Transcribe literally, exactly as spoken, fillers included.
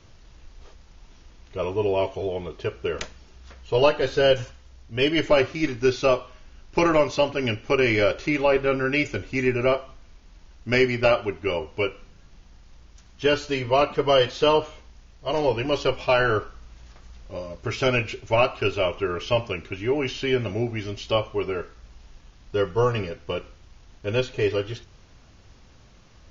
Got a little alcohol on the tip there. So like I said, maybe if I heated this up, put it on something and put a uh, tea light underneath and heated it up, maybe that would go. But just the vodka by itself, I don't know, they must have higher uh, percentage vodkas out there or something, because you always see in the movies and stuff where they're they're burning it. But in this case, I just